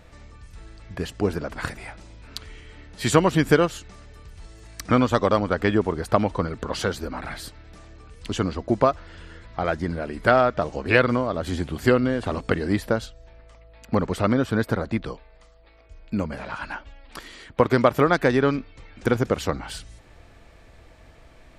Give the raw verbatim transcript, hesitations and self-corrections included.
después de la tragedia. Si somos sinceros, no nos acordamos de aquello porque estamos con el procés de Marras. Eso nos ocupa a la Generalitat, al gobierno, a las instituciones, a los periodistas. Bueno, pues al menos en este ratito no me da la gana. Porque en Barcelona cayeron trece personas.